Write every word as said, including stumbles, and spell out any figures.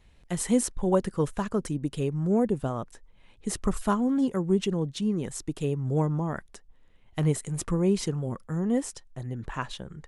As his poetical faculty became more developed, his profoundly original genius became more marked, and his inspiration more earnest and impassioned.